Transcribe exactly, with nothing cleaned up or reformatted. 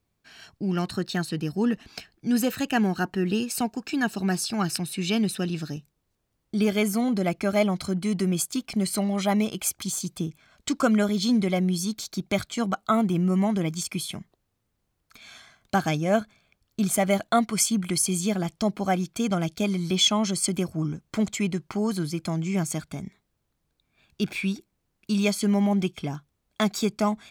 où l'entretien se déroule, nous est fréquemment rappelé sans qu'aucune information à son sujet ne soit livrée. Les raisons de la querelle entre deux domestiques ne seront jamais explicitées, tout comme l'origine de la musique qui perturbe un des moments de la discussion. Par ailleurs, il s'avère impossible de saisir la temporalité dans laquelle l'échange se déroule, ponctué de pauses aux étendues incertaines. Et puis, il y a ce moment d'éclat, inquiétant